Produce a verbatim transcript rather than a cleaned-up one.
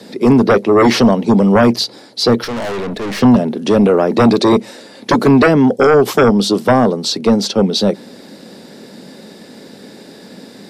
in the Declaration on Human Rights, Sexual Orientation and Gender Identity, to condemn all forms of violence against homosexuals.